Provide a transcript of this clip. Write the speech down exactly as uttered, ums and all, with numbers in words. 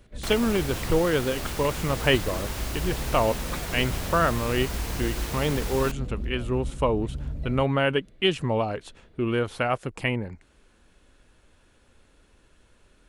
Similarly, the story of the expulsion of Hagar, it is thought, aims primarily to explain the origins of Israel's foes, the nomadic Ishmaelites who lived south of Canaan.